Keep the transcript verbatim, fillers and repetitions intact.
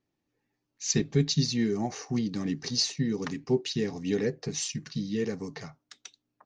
Ses petits yeux enfouis dans les plissures des paupières violettes suppliaient l'avocat.